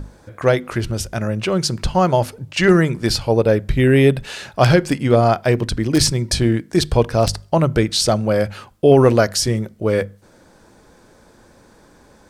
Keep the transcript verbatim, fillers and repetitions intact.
a great Christmas and are enjoying some time off during this holiday period. I hope that you are able to be listening to this podcast on a beach somewhere or relaxing where